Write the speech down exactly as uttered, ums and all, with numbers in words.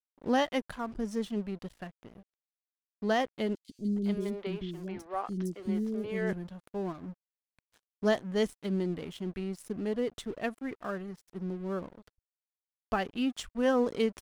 let a composition be defective. Let an emendation be wrought in its mere form. Let this emendation be submitted to every artist in the world. By each will its